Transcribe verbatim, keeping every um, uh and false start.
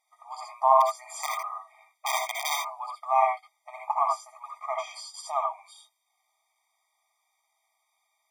was his embarrassing sin, and him was black and encrusted with precious stones.